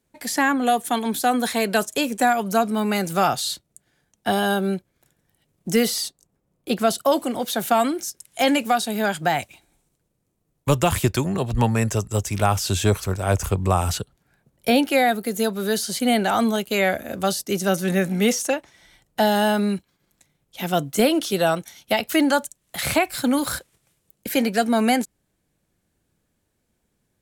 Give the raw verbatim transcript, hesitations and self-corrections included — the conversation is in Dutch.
samenloop van omstandigheden dat ik daar op dat moment was. Um, dus ik was ook een observant en ik was er heel erg bij. Wat dacht je toen op het moment dat, dat die laatste zucht werd uitgeblazen? Eén keer heb ik het heel bewust gezien en de andere keer was het iets wat we net misten. Um, ja, wat denk je dan? Ja, ik vind dat gek genoeg, vind ik dat moment